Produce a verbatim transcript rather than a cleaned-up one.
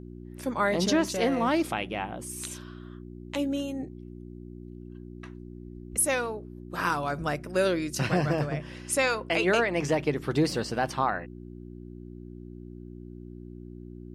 From R H O J. And just in life, I guess. I mean, so, wow, I'm like, literally, you took my breath away. So, and I, you're I, an executive producer, so that's hard.